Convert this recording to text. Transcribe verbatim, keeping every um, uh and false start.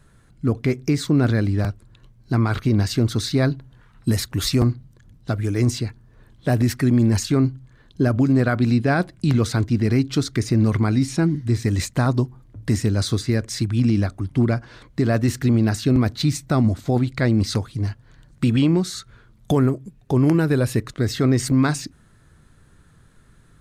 lo que es una realidad: la marginación social, la exclusión, la violencia, la discriminación, la vulnerabilidad y los antiderechos que se normalizan desde el Estado, desde la sociedad civil y la cultura de la discriminación machista, homofóbica y misógina. Vivimos con, con una de las expresiones más